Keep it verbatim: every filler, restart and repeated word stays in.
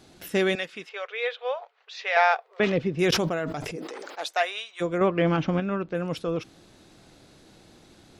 Beneficio-riesgo sea beneficioso para el paciente. Hasta ahí yo creo que más o menos lo tenemos todos.